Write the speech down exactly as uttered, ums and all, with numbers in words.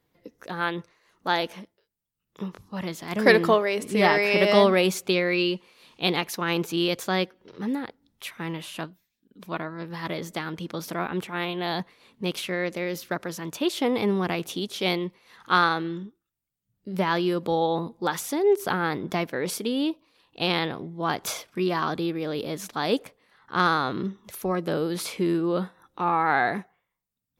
on like what is it? I don't critical even, race theory. Yeah, critical race theory and X, Y, and Z. It's like I'm not trying to shove whatever that is down people's throat. I'm trying to make sure there's representation in what I teach and um, valuable lessons on diversity and what reality really is like um, for those who are